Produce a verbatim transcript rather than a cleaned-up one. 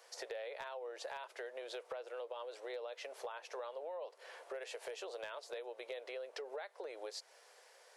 Today, hours after news of President Obama's re-election flashed around the world, British officials announced they will begin dealing directly with